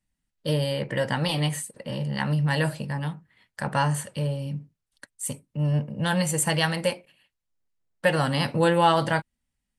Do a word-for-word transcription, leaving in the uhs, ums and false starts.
Eh, pero también es eh, la misma lógica, ¿no? Capaz, eh, sí, n- no necesariamente, perdón, eh, vuelvo a otra.